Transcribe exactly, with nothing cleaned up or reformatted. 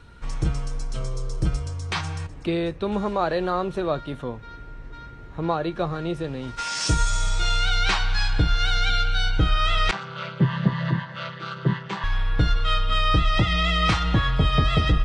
कि तुम हमारे नाम से वाकिफ हो, हमारी कहानी से नहीं।